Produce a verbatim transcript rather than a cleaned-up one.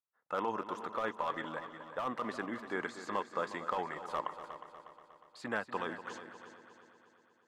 tai lohdutusta kaipaaville, ja antamisen yhteydessä sanottaisiin kauniit sanat. Sinä et ole yksin.